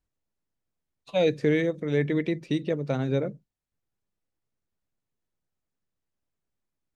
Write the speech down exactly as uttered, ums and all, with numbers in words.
अच्छा, theory of relativity थी क्या, बताना जरा।